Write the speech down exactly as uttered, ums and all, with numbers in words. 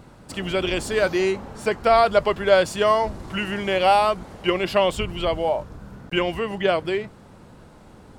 Ce qui vous adressez à des secteurs de la population plus vulnérables, puis on est chanceux de vous avoir. Puis on veut vous garder